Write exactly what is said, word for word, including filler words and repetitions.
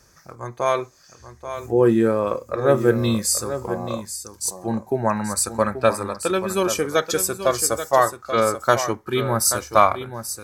Eventual, eventual voi uh, reveni să vă spun cum anume se conectează la televizor și exact ce setări să fac ca și o primă setare.